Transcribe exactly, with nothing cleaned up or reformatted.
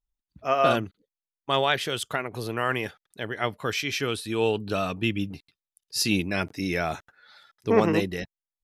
Um, um, my wife shows Chronicles of Narnia. Every, of course, she shows the old uh, B B C, not the uh, the mm-hmm. one they did.